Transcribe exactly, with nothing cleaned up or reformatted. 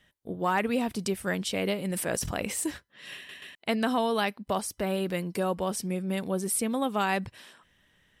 why do we have to differentiate it in the first place? And the whole like boss babe and girl boss movement was a similar vibe.